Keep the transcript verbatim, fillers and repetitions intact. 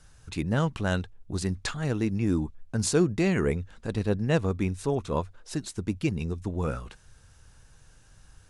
What he now planned was entirely new and so daring that it had never been thought of since the beginning of the world.